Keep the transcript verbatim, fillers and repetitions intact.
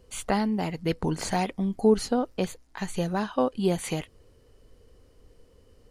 estándar de pulsar un cursor es hacia abajo y hacia arriba.